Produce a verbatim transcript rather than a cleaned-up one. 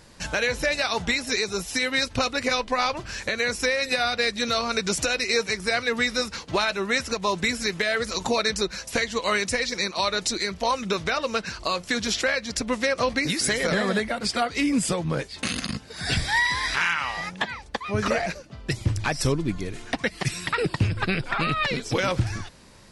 Now, they're saying, y'all, obesity is a serious public health problem, and they're saying, y'all, that, you know, honey, the study is examining reasons why the risk of obesity varies according to sexual orientation in order to inform the development of future strategies to prevent obesity. You saying, so, that they got to stop eating so much. Ow. Well, yeah. I totally get it. Well,